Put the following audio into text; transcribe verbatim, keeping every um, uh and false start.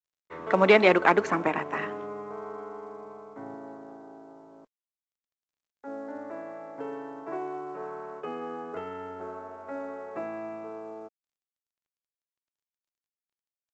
Kemudian diaduk-aduk sampai rata.